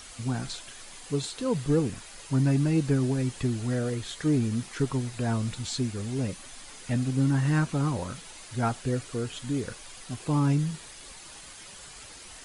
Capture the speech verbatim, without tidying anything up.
west was still brilliant when they made their way to where a stream trickled down to Cedar Lake, and within a half hour got their first deer, a fine